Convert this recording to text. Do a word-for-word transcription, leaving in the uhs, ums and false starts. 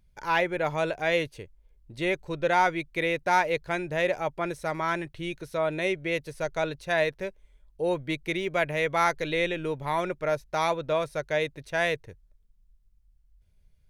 आबि रहल अछि, जे खुदरा विक्रेता एखन धरि अपन समान ठीकसँ नहि बेच सकल छथि ओ बिक्री बढ़यबाक लेल लुभाओन प्रस्ताव दऽ सकैत छथि।